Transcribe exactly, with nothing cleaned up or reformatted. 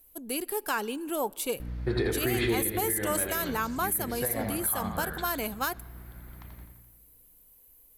દીર્ઘકાલીન રોગ છે જે એસ્બેસ્ટોસના લાંબા સમય સુધી સંપર્કમાં રહેવાથી